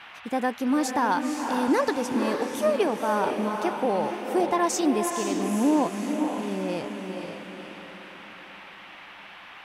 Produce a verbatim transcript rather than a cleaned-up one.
いただきました。えー、なんとですね、お給料が、まあ、結構増えたらしいんですけれども、